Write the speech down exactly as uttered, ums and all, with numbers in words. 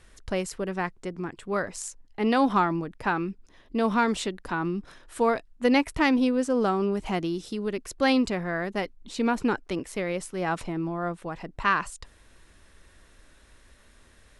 place would have acted much worse, and no harm would come. No harm should come, for the next time he was alone with Hetty, he would explain to her that she must not think seriously of him or of what had passed.